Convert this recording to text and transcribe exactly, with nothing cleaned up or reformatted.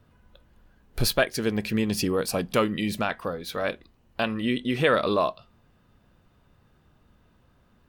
perspective in the community where it's like, don't use macros, right? And you, you hear it a lot.